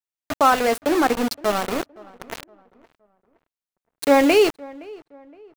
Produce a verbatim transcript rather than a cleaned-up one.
పాలు వేసుకొని మరిగించుకోవాలి. చూడండి